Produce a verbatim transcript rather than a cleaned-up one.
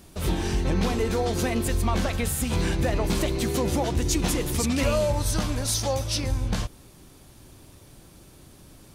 And when it all ends, it's my legacy that'll thank you for all that you did for me. Misfortune